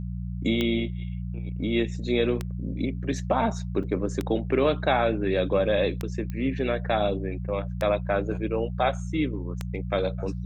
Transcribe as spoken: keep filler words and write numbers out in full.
E e esse dinheiro ir para o espaço, porque você comprou a casa e agora, eh, você vive na casa, então aquela casa virou um passivo, você tem que pagar conta